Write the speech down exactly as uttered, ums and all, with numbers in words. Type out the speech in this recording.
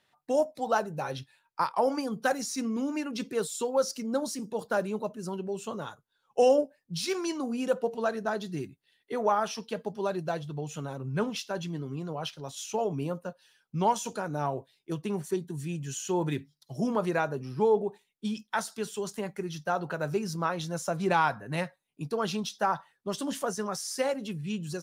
popularidade, a aumentar esse número de pessoas que não se importariam com a prisão de Bolsonaro, ou diminuir a popularidade dele. Eu acho que a popularidade do Bolsonaro não está diminuindo, eu acho que ela só aumenta. Nosso canal, eu tenho feito vídeos sobre rumo à virada de jogo e as pessoas têm acreditado cada vez mais nessa virada, né? Então a gente tá, nós estamos fazendo uma série de vídeos